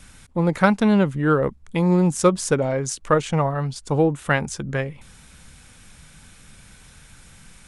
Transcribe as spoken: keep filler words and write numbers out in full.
On the continent of Europe, England subsidized Prussian arms to hold France at bay.